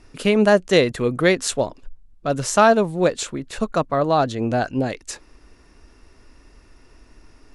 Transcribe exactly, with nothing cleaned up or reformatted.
We came that day to a great swamp, by the side of which we took up our lodging that night.